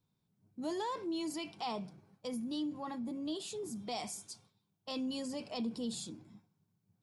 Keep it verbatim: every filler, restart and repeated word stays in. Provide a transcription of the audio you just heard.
Willard Music Ed is named one of the nation's best in music education.